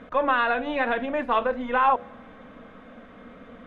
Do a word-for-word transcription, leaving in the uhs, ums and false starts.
ก็มาแล้วนี่ไงทำไมพี่ไม่ซ้อมสักทีเล่า